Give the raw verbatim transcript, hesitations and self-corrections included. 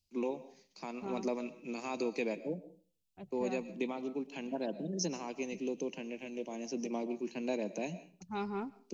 लो, खाना हाँ मतलब नहा धो के बैठो। तो अच्छा। जब दिमाग बिल्कुल ठंडा रहता है ना, जैसे नहा के निकलो तो ठंडे ठंडे पानी से दिमाग बिल्कुल ठंडा रहता है। हाँ हाँ।